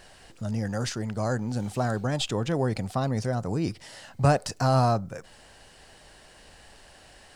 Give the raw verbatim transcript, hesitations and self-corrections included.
near Nursery and Gardens in Flowery Branch, Georgia, where you can find me throughout the week. But uh,